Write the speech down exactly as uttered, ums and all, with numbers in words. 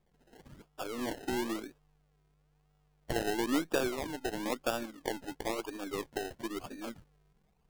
Aún así, el límite, digamos, pero no tan complicado de mayor por el Señor.